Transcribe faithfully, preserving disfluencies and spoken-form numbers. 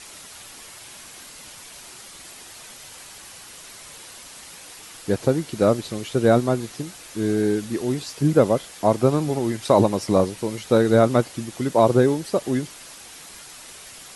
Ya tabii ki de abi sonuçta Real Madrid'in e, bir oyun stili de var. Arda'nın buna uyum sağlaması lazım. Sonuçta Real Madrid gibi bir kulüp Arda'ya uyum, sa- uyum